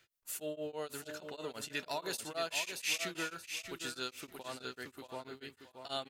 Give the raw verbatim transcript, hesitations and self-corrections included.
for there was a couple other ones. He did August Rush, Sugar, which is a Fuqua, another great Fuqua movie. Um,